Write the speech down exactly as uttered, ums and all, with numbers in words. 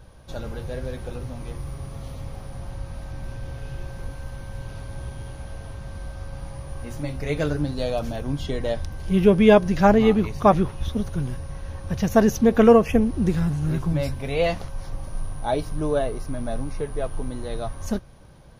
चलो बड़े प्यारे प्यारे कलर्स होंगे। इसमें ग्रे कलर मिल जाएगा, मैरून शेड है। ये जो भी आप दिखा रहे हैं ये भी काफी खूबसूरत कलर है। अच्छा सर, इसमें कलर ऑप्शन दिखा देना। इसमें ग्रे है, आइस ब्लू है, इसमें मैरून शेड भी आपको मिल जाएगा सर।